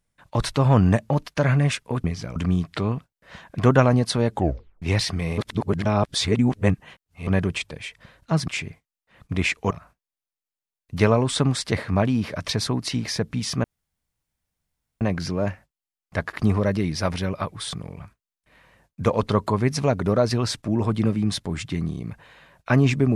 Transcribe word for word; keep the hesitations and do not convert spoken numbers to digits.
Od toho neodtrhneš odmizel. Odmítl, dodala něco jako věř mi, dá svědů ben, nedočteš. A zmči, když od... Dělalo se mu z těch malých a třesoucích se písmenek zle, tak knihu raději zavřel a usnul. Do Otrokovic vlak dorazil s půlhodinovým zpožděním, aniž by mu